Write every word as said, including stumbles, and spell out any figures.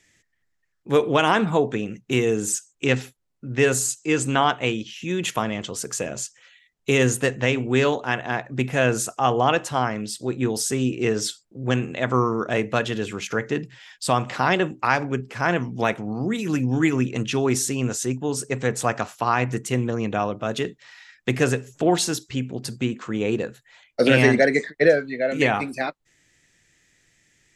But what I'm hoping is, if this is not a huge financial success, is that they will, because a lot of times what you'll see is whenever a budget is restricted. So I'm kind of, I would kind of like really, really enjoy seeing the sequels if it's like a five to ten million dollar budget, because it forces people to be creative. I was gonna say, you got to get creative. You got to make yeah. things happen.